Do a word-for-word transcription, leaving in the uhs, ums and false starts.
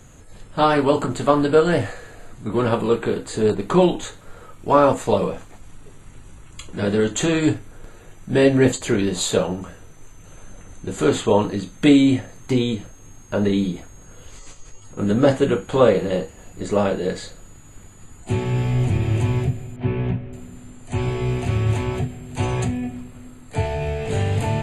Hi, welcome to Vanderbilly. We're going to have a look at uh, the Cult Wildflower. Now there are two main riffs through this song. The first one is B, D and E, and the method of playing it is like this.